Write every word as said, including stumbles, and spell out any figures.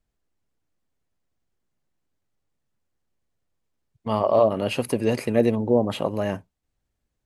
ما اه انا شفت فيديوهات للنادي من جوه، ما شاء الله يعني.